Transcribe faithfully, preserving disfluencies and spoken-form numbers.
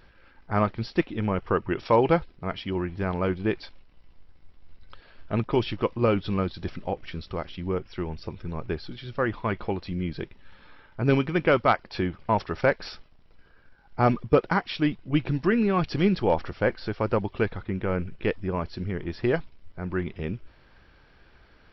and I can stick it in my appropriate folder. I actually already downloaded it. And of course you've got loads and loads of different options to actually work through on something like this, which is very high quality music. And then we're going to go back to After Effects. Um, but actually we can bring the item into After Effects. So if I double click, I can go and get the item. Here it is here, and bring it in.